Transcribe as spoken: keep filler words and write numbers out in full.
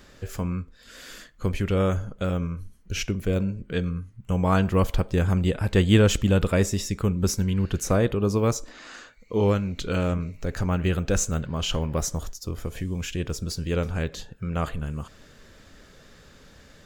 vom Computer ähm, bestimmt werden. Im normalen Draft habt ihr, haben die, hat ja jeder Spieler dreißig Sekunden bis eine Minute Zeit oder sowas. Und ähm, da kann man währenddessen dann immer schauen, was noch zur Verfügung steht. Das müssen wir dann halt im Nachhinein machen.